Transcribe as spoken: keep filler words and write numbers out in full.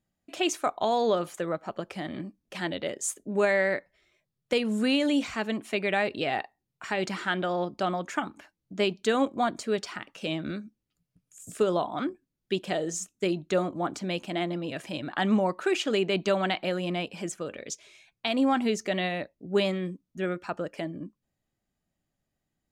case for all of the Republican candidates, where they really haven't figured out yet how to handle Donald Trump. They don't want to attack him full on because they don't want to make an enemy of him. And more crucially, they don't want to alienate his voters. Anyone who's going to win the Republican